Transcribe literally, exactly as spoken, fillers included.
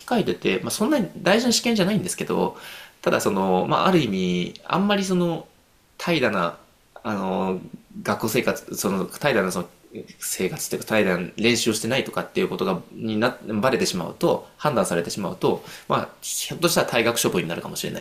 書いてて、まあ、そんなに大事な試験じゃないんですけど、ただその、まあ、ある意味あんまりその怠惰なあの学校生活、その怠惰なその生活というか怠惰な練習をしてないとかっていうことがになバレてしまうと、判断されてしまうと、まあひょっとしたら退学処分になるかもしれない